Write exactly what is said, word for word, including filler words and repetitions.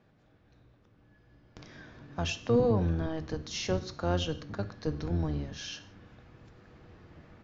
А что вам на этот счет скажет, как ты думаешь?